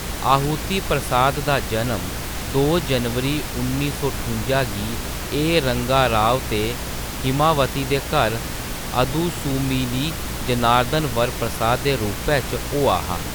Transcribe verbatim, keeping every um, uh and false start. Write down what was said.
आहुति प्रसाद दा जनम दो जनवरी उन्नी सौ ठुंजा गी ए. रंगा राव ते हिमावती दे घर अदुसुमिली जनार्दन वर प्रसाद दे रूपै च होआ हा।